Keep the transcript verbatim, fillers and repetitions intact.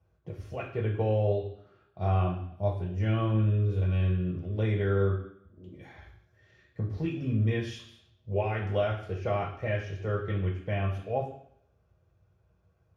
deflected a goal um, off of Jones, and then later completely missed wide left, the shot past Shesterkin, which bounced off